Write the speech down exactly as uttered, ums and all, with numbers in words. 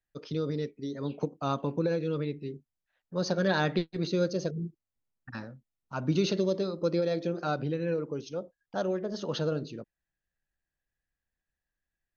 দক্ষিণী অভিনেত্রী এবং খুব পপুলার একজন অভিনেত্রী। এবং সেখানে আরেকটি বিষয় হচ্ছে সেখানে, হ্যাঁ, আর বিজয় সেতুপতি বলে একজন ভিলেনের রোল করেছিল। তার রোলটা জাস্ট অসাধারণ ছিল।